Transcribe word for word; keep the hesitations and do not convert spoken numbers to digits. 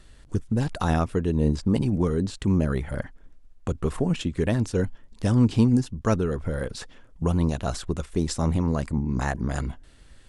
With that I offered in as many words to marry her. But before she could answer, down came this brother of hers, running at us with a face on him like a madman.